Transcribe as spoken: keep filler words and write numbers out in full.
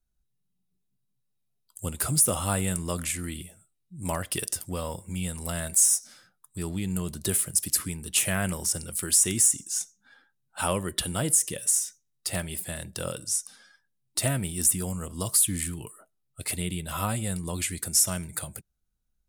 When it comes to high-end luxury market, well, me and Lance, we we know the difference between the Channels and the Versaces. However, tonight's guest, Tammy Fan, does. Tammy is the owner of Luxe du Jour, a Canadian high-end luxury consignment company.